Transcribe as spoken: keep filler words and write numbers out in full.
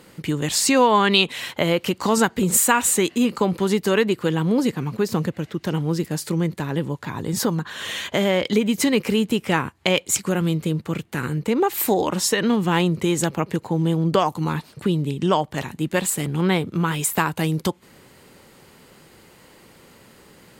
più versioni, eh, che cosa pensasse il compositore di quella musica, ma questo anche per tutta la musica strumentale vocale. Insomma, eh, l'edizione critica è sicuramente importante, ma forse non va intesa proprio come un dogma, quindi l'opera di per sé non è mai stata intoccata